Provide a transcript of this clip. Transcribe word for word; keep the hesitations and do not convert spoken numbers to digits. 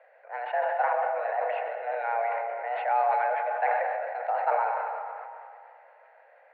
انا شايف الصراحه برضه ان اللعيب مش في زون قوي، يعني ماشي اه ما عملوش في التاكتكس بس انتوا اصلا ما عندكم